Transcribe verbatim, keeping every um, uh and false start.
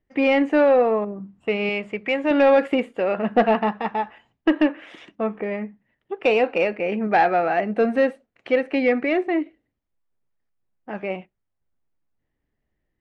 Pienso, sí, si pienso luego existo. Ok, ok, ok, ok, va, va, va. Entonces, ¿quieres que yo empiece? Ok.